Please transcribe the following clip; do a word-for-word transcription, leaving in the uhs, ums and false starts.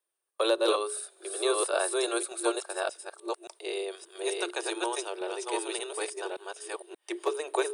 Hola a todos, bienvenidos a Esto no es un podcast. Eh, en esta ocasión vamos a hablar de qué es una encuesta, más tipo de encuesta.